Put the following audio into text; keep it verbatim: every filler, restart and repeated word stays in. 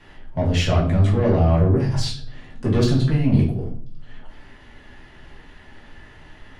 while the shotguns were allowed a rest, the distance being equal.